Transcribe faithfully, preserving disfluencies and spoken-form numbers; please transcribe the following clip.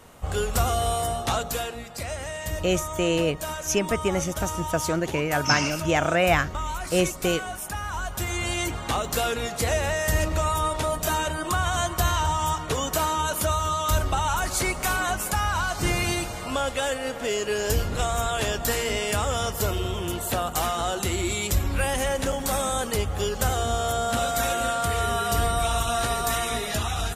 Este, siempre tienes esta sensación de querer ir al baño, diarrea, este...